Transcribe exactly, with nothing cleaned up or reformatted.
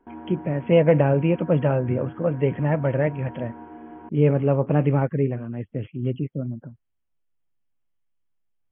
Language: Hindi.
कि पैसे अगर डाल दिए तो बस डाल दिया, उसको बस देखना है बढ़ रहा है कि घट रहा है। ये मतलब अपना दिमाग नहीं लगाना, स्पेशली ये चीज समझता हूँ।